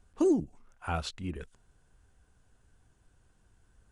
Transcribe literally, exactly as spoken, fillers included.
"Who?" asked Edith.